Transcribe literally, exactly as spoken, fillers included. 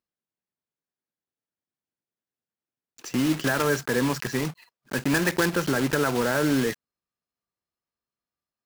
Sí, claro, esperemos que sí. Al final de cuentas, la vida laboral